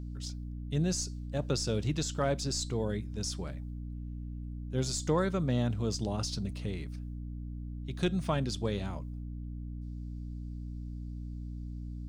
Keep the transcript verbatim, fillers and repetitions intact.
In this episode, he describes his story this way. There's a story of a man who was lost in a cave. He couldn't find his way out.